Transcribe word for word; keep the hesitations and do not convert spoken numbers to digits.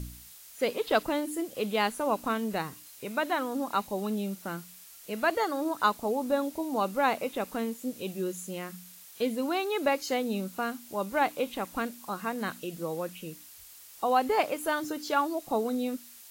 Sɛ itwa kwansin aduasa wɔ kwan da, ibada no ho akɔwo nyimfa. Ibada no ho akɔwo benkum wɔ bra itwa kwansin aduosia. Ezi wenyi bɛkyerɛ nyimfa wɔ bra itwa kwan ɔha na aduowɔtwe. Ɔwɔ dɛ esan so kyia ho kɔwo nyimfa